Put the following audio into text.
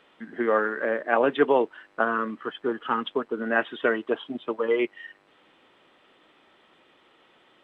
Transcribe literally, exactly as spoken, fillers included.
who are uh, eligible um, for school transport to the necessary distance away